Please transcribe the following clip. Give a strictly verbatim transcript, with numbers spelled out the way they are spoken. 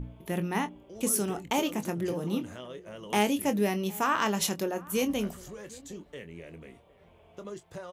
Per me, che sono Erika Tabloni, Erika due anni fa ha lasciato l'azienda in